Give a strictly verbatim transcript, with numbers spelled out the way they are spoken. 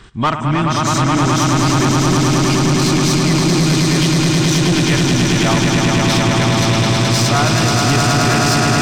Marco Mendes, Segunda Guerra Mundial,